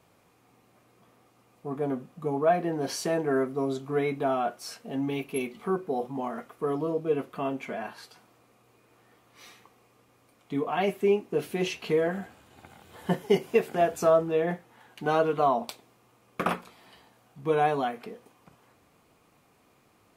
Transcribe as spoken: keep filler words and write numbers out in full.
we're going to go right in the center of those gray dots and make a purple mark for a little bit of contrast. Do I think the fish care if that's on there? Not at all. But I like it.